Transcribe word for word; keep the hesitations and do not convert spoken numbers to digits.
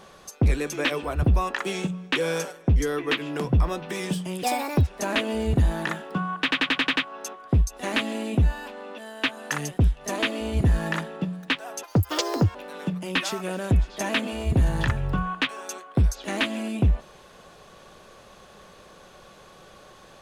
Girl, you better wanna bump me, yeah. You already know I'm a beast. Yeah. Diana, Diana, Diana. Ain't you gonna Diana, Diana.